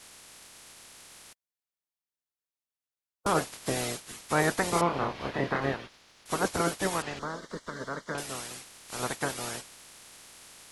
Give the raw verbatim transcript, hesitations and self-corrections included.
Ok, pues yo tengo uno, ok, está bien. Fue nuestro último animal que fue el arca de Noé, al arca de Noé.